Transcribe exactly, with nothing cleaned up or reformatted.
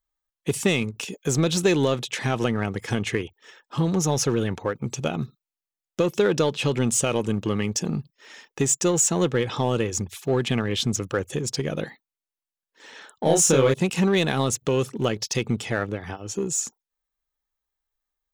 I think, as much as they loved traveling around the country, home was also really important to them. Both their adult children settled in Bloomington. They still celebrate holidays and four generations of birthdays together. Also, I think Henry and Alice both liked taking care of their houses.